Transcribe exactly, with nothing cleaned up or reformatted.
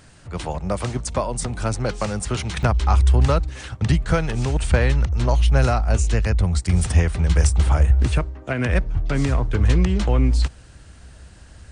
geworden. Davon gibt es bei uns im Kreis Mettmann inzwischen knapp achthundert und die können in Notfällen noch schneller als der Rettungsdienst helfen im besten Fall. Ich habe eine App bei mir auf dem Handy und